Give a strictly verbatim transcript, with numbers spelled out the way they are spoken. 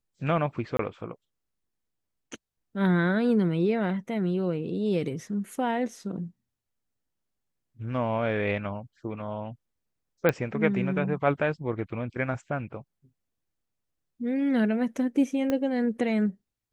No, no fui solo, solo. Ay, no me llevaste, amigo. Y eres un falso. No, bebé, no. Tú no. Pues siento que a ti no te hace Mm, falta eso porque tú no entrenas tanto. mm, ahora me estás diciendo que no entren.